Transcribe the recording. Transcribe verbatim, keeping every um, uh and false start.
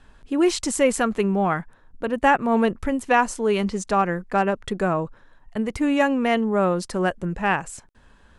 He wished to say something more, but at that moment Prince Vasily and his daughter got up to go, and the two young men rose to let them pass.